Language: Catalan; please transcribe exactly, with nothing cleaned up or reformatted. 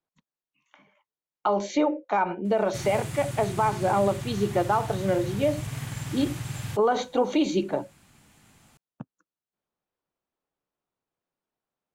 El seu camp de recerca es basa en la física d'altes energies i l'astrofísica.